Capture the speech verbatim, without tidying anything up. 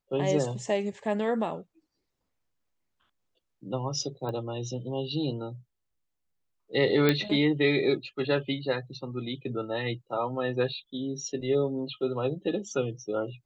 Pois Aí eles é. conseguem ficar normal. Nossa, cara, mas imagina. É, eu acho que É. ia ver, eu, tipo, já vi já a questão do líquido, né, e tal, mas acho que seria uma das coisas mais interessantes, eu acho.